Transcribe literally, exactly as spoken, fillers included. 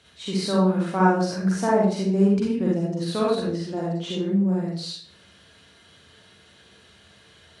She saw her father's anxiety lay deeper than the sorceress' loud cheering words.